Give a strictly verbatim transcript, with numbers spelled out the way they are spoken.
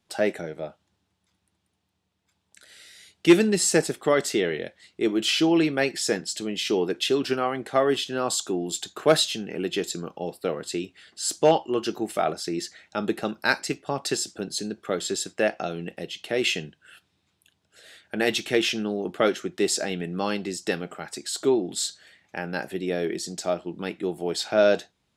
takeover. Given this set of criteria, it would surely make sense to ensure that children are encouraged in our schools to question illegitimate authority, spot logical fallacies, and become active participants in the process of their own education. An educational approach with this aim in mind is democratic schools, and that video is entitled Make Your Voice Heard.